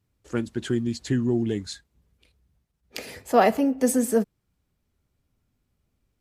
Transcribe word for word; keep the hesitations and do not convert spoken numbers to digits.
difference between these two rulings? So I think this is a